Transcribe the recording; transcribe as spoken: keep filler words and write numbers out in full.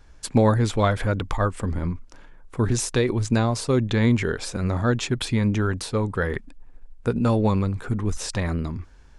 Once more his wife had to part from him, for his state was now so dangerous and the hardships he endured so great that no woman could withstand them.